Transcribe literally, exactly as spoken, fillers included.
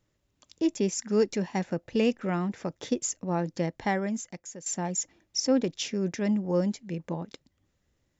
It is good to have a playground for kids while their parents exercise so the children won't be bored.